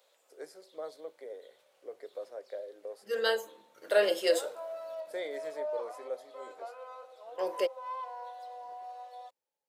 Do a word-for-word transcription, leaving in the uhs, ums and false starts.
Eso es más lo que, lo que pasa acá, el dos. Es más religioso. Sí, sí, sí, por decirlo así, religioso. Ok.